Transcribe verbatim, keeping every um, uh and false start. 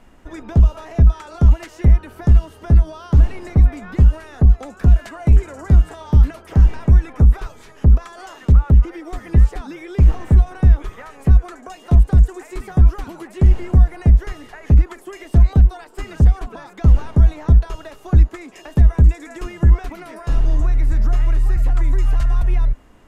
We been by my head by a lot. When this shit hit the fan, don't spend a while. Many niggas be dick round. On cut a gray, he the real tall. No cap, I really can vouch. By a lot. He be working the shop. League league, hold slow down. Top on the brakes, don't stop till we see something drop. Hooker G, he be working that drizzy. He been tweaking so much, thought I seen the shoulder blast go. I really hopped out with that fully P. That's that rap nigga do, he remember. When I'm around with Wiggins and Drake with a six hundred free time, I be out.